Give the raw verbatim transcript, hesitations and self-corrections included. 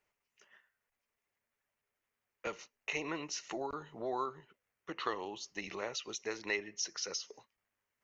Of Caiman's four war patrols, the last was designated successful.